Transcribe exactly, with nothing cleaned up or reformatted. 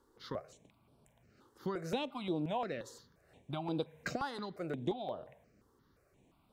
trust. For example, you'll notice that when the client opened the door,